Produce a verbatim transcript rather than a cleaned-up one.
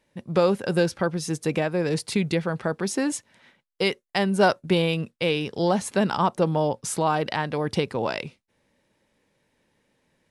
both of those purposes together, those two different purposes, it ends up being a less than optimal slide and or takeaway.